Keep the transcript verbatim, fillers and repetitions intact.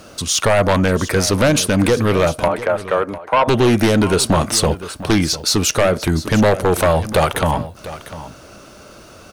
subscribe on there, because eventually I'm getting rid of that podcast garden, probably the end of this month. So please subscribe through pinball profile dot com.